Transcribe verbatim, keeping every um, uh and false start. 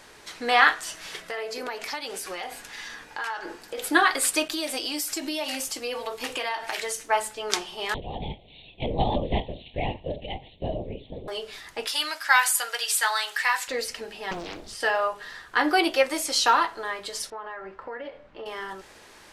mat that I do my cuttings with. Um, it's not as sticky as it used to be. I used to be able to pick it up by just resting my hand on it. And while I was at the Scrapbook Expo recently, I came across somebody selling Crafter's Companion. So I'm going to give this a shot, and I just want to record it and